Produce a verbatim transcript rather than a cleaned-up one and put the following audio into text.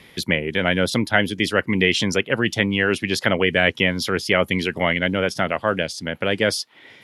is made. And I know sometimes with these recommendations, like every ten years, we just kind of weigh back in and sort of see how things are going. And I know that's not a hard estimate, but I guess